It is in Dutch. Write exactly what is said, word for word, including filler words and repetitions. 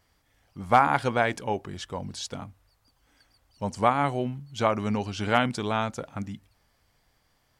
wagenwijd open is komen te staan. Want waarom zouden we nog eens ruimte laten aan die